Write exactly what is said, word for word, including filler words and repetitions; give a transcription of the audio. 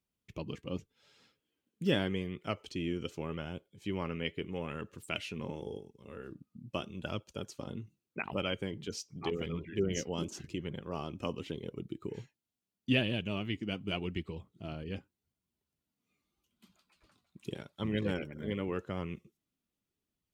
publish both. Yeah, I mean, up to you, the format. If you want to make it more professional or buttoned up, that's fine. No. But I think just doing doing it once and keeping it raw and publishing it would be cool. Yeah, yeah, no, I mean that that would be cool. Uh, yeah, yeah. I'm gonna I'm gonna work on